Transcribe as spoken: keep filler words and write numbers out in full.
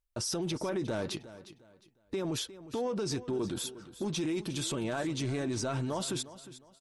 Ação de qualidade. Temos, todas e todos, o direito de sonhar e de realizar nossos